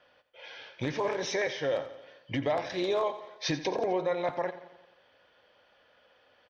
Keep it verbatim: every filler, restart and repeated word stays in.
Les forêts sèches du Bajío se trouvent dans la partie